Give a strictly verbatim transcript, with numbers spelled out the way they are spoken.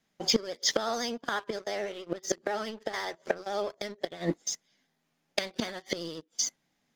to its falling popularity was the growing fad for low impedance antenna feeds.